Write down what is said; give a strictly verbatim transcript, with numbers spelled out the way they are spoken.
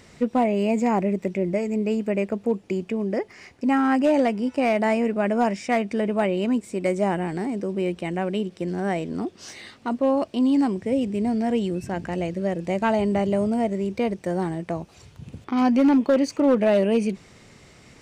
ഒരു പഴയ ജാർ എടുത്തിട്ടുണ്ട്. ഇതിൻ്റെ ഇവിടെയൊക്കെ പൊട്ടിയിട്ടുമുണ്ട്. പിന്നെ ആകെ ഇളകി കേടായ ഒരുപാട് വർഷമായിട്ടുള്ളൊരു പഴയ മിക്സിയുടെ ജാറാണ്. ഇത് ഉപയോഗിക്കാണ്ട് അവിടെ ഇരിക്കുന്നതായിരുന്നു. അപ്പോൾ ഇനി നമുക്ക് ഇതിനൊന്ന് റീയൂസ് ആക്കാം അല്ലേ, ഇത് വെറുതെ കളയണ്ടല്ലോ എന്ന് കരുതിയിട്ട് എടുത്തതാണ് കേട്ടോ. ആദ്യം നമുക്കൊരു സ്ക്രൂ ഡ്രൈവർ വെച്ചിട്ട്